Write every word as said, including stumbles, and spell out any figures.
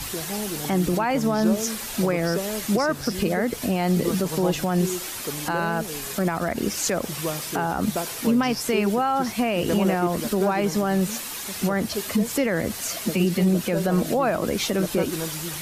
And the wise ones were, were prepared, and the foolish ones uh, were not ready. So um, you might say, well, hey, you know, the wise ones weren't considerate. They didn't give them oil. They should have